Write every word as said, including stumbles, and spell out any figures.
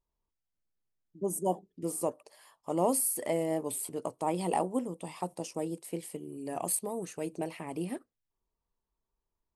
بالظبط بالظبط. خلاص آه بصي، بتقطعيها الاول وتروحي حاطه شويه فلفل اسمر وشويه ملح عليها.